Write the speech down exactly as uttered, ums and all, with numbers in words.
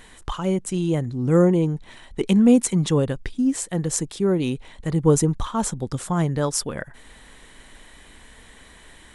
piety and learning, the inmates enjoyed a peace and a security that it was impossible to find elsewhere.